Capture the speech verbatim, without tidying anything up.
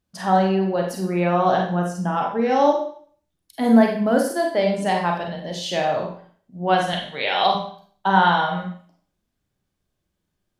tell you what's real and what's not real. And like most of the things that happened in this show wasn't real. Um,